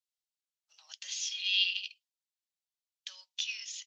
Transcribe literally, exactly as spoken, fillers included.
あの、私、同級生